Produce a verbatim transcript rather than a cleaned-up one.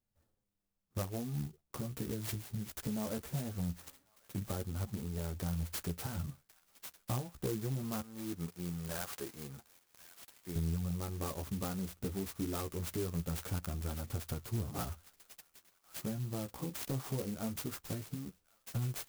Warum konnte er sich nicht genau erklären? Die beiden hatten ihm ja gar nichts getan. Auch der junge Mann neben ihm nervte ihn. Dem jungen Mann war offenbar nicht bewusst, wie laut und störend das Klackern seiner Tastatur war. Sven war kurz davor, ihn anzusprechen, als